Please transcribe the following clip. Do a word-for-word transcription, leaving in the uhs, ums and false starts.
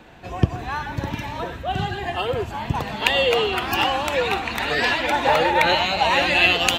Ừ. Ê.